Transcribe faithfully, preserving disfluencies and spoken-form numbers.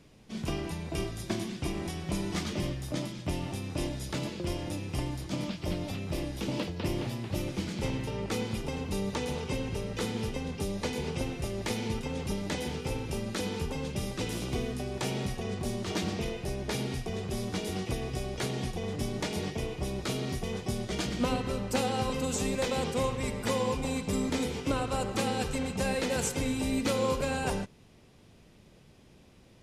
まぶたを閉じれば飛び込み来る瞬きみたいなスピードが